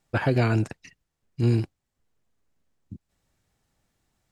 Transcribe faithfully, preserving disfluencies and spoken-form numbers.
بحاجة عندك. امم.